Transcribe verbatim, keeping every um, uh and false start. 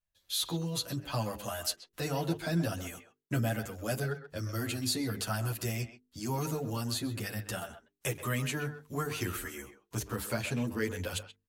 Schools and power plants, they all depend on you. No matter the weather, emergency, or time of day, you're the ones who get it done. At Grainger, we're here for you with professional-grade industrial.